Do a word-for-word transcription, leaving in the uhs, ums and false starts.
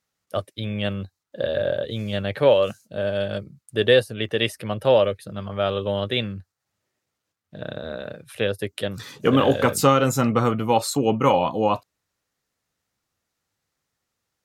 att ingen, eh, ingen är kvar. Eh, det är det som lite risker man tar också när man väl har lånat in eh, flera stycken. Ja, men och att Sörensen behövde vara så bra och att